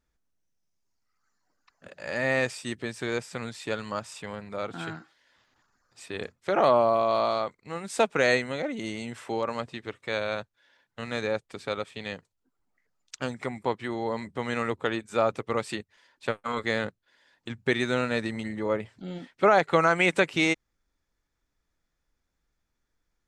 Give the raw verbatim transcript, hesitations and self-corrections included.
Eh sì, penso che adesso non sia il massimo andarci. Ah, Sì, però non saprei, magari informati perché non è detto se alla fine è anche un po' più, un po' meno localizzato, però sì, diciamo che il periodo non è dei migliori. mm. Però ecco, una meta che